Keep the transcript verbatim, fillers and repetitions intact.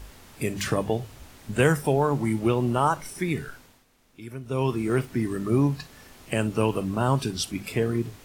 in trouble. Therefore we will not fear, even though the earth be removed, and though the mountains be carried